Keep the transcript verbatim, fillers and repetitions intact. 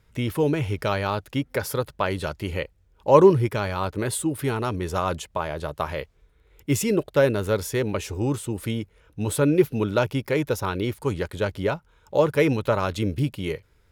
طیفوں میں حکایات کی کثرت پائی جاتی ہے اور ان حکایات میں صوفیانہ مزاج پایا جاتا ہے۔ اسی نقطۂ نظر سے مشہور صوفی مصنف ملا کی کئی تصانیف کو یکجا کیا اور کئی متراجم بھی کئے۔